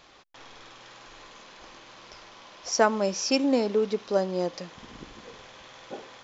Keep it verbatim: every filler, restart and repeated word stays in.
самые сильные люди планеты